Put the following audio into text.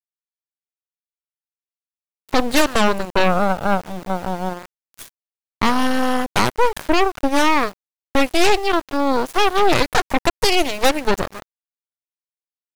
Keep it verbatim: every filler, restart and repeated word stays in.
전지현 나오는 거. 아, 아, 아, 아. 아, 나는 그럼 그냥 외계인이어도 사람을 일단 바깥적인 인간인 거잖아.